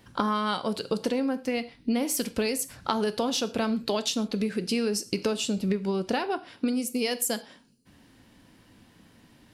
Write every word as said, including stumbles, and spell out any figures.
А от отримати не сюрприз, але то, що прям точно тобі хотілося і точно тобі було треба, мені здається,